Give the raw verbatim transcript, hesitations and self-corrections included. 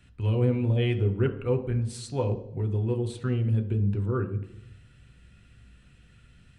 Below him lay the ripped open slope where the little stream had been diverted.